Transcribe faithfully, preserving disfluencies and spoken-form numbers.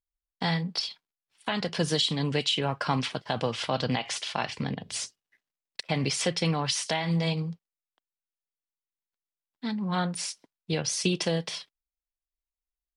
and find a position in which you are comfortable for the next five minutes. It can be sitting or standing. And once you're seated,